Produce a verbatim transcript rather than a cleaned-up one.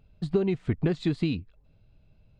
Dhoni fitness చూసి